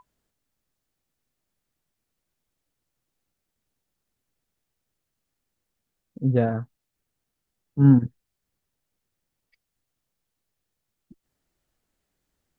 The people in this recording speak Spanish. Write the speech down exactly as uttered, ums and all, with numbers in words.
Ya. Mm,